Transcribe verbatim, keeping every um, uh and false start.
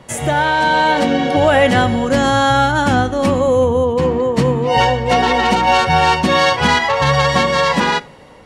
Tanto enamorado,